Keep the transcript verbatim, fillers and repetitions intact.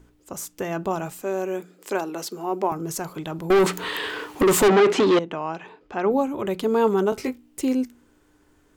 Fast det är bara för föräldrar som har barn med särskilda behov. Och då får man ju tio dagar per år och det kan man använda till, till